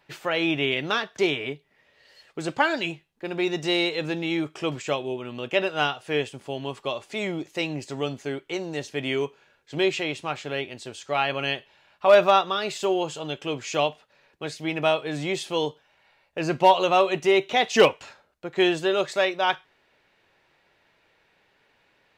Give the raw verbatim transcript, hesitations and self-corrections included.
Friday, and that day was apparently going to be the day of the new club shop opening. We'll get into that first and foremost. We've got a few things to run through in this video, so make sure you smash a like and subscribe on it. However, my source on the club shop must have been about as useful as a bottle of out-of-date ketchup, because it looks like that